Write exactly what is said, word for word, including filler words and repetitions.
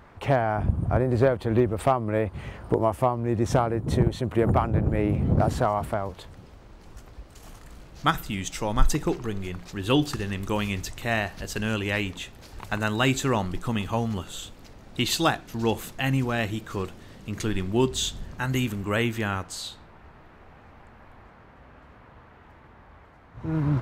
care. I didn't deserve to leave a family, but my family decided to simply abandon me. That's how I felt. Matthew's traumatic upbringing resulted in him going into care at an early age, and then later on becoming homeless. He slept rough anywhere he could, including woods and even graveyards. Mm-hmm.